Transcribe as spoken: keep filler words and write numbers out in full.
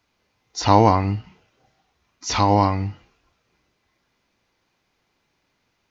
曹昂，曹昂